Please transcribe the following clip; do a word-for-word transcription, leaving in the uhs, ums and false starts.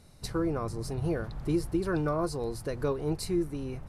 Turi nozzles in here. These these are nozzles that go into the